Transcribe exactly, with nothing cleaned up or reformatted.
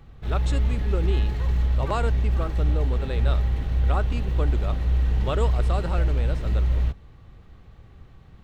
లక్షద్వీప్లోని కవారత్తి ప్రాంతంలో మొదలైన రాతీబ్ పండుగ మరో అసాధారణమైన సందర్భం.